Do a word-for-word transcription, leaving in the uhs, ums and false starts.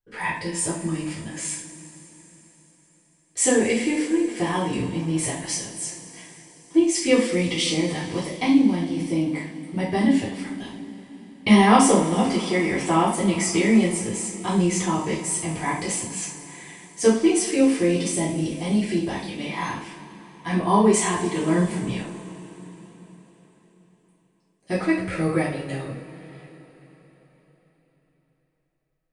practice of mindfulness. So, if you find value in these episodes, please feel free to share them with anyone you think might benefit from them. And I also love to hear your thoughts and experiences on these topics and practices. So please feel free to send me any feedback you may have. I'm always happy to learn from you. A quick programming note.